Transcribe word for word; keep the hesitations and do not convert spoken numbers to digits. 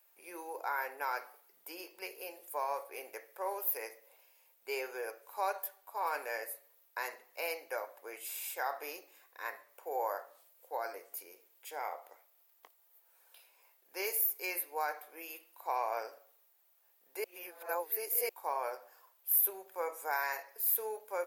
you are not deeply involved in the process, they will cut corners and end up with shabby and poor quality job. This is what we call this is called supervi- super